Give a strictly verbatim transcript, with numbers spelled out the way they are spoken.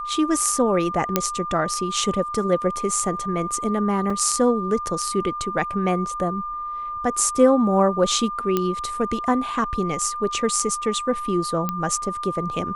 She was sorry that Mister Darcy should have delivered his sentiments in a manner so little suited to recommend them, but still more was she grieved for the unhappiness which her sister's refusal must have given him.